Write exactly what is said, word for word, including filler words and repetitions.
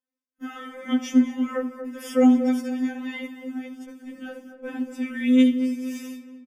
Much more from the front of the United Battery.